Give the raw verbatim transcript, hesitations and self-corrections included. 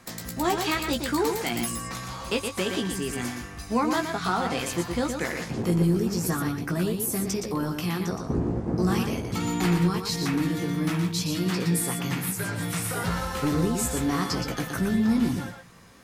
Why can't they cool things? It's baking season. Warm up the holidays with Pillsbury. The newly designed Glade scented oil candle. Light it and watch the mood of the room change in seconds. Release the magic of clean linen.